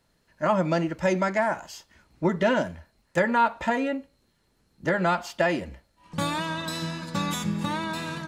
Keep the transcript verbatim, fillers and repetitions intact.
And I don't have money to pay my guys. We're done. They're not paying. They're not staying.